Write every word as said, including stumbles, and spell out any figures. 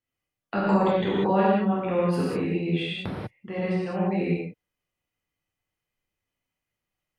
According to all known laws of aviation, there is no way